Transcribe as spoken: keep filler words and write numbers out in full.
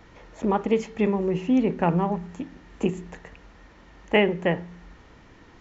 смотреть в прямом эфире канал тнт